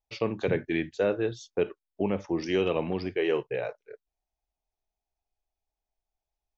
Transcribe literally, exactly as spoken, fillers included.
són caracteritzades per una fusió de la música i el teatre.